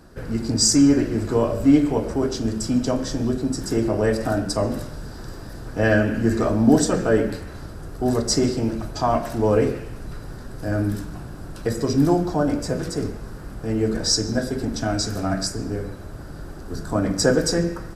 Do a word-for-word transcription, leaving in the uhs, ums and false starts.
You can see that you've got a vehicle approaching the T-junction looking to take a left-hand turn. Um, you've got a motorbike overtaking a parked lorry. Um, if there's no connectivity, then you've got a significant chance of an accident there. With connectivity,